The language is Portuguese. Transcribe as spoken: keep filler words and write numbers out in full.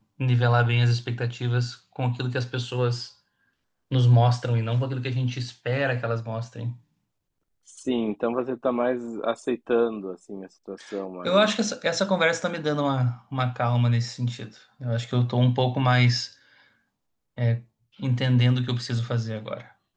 nivelar bem as expectativas com aquilo que as pessoas nos mostram e não com aquilo que a gente espera que elas mostrem. Sim, então você tá mais aceitando, assim, a situação, Eu acho que mas... essa, essa conversa tá me dando uma, uma calma nesse sentido. Eu acho que eu tô um pouco mais é, entendendo o que eu preciso fazer agora.